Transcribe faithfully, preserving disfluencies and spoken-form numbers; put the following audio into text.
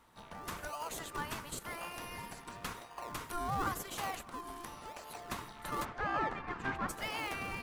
Рушишь мои мечты, то освещаешь путь, то обменяешь мосты.